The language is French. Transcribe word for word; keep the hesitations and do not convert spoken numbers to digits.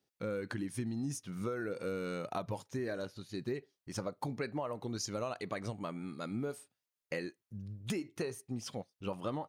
euh, que les féministes veulent euh, apporter à la société, et ça va complètement à l'encontre de ces valeurs-là. Et par exemple, ma, ma meuf, elle déteste Miss France. Genre vraiment,